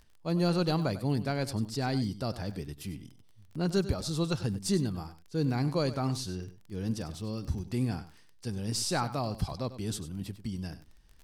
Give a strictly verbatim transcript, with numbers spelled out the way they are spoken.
换句话说两百公里大概从嘉义到台北的距离，那这表示说这很近了嘛，所以难怪当时有人讲说普丁啊整个人吓到跑到别墅那边去避难。